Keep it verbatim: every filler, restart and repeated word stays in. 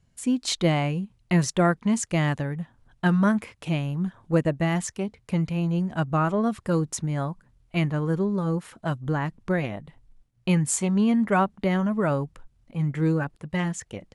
Each day, as darkness gathered, a monk came with a basket containing a bottle of goat's milk and a little loaf of black bread. And Simeon dropped down a rope and drew up the basket.